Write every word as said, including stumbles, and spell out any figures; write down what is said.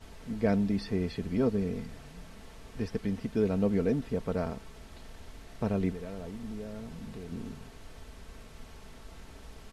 Gandhi se sirvió de, de este principio de la no violencia para, para liberar a la India del